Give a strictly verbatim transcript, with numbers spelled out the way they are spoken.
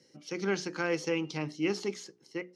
secular Sakai saying, can theistic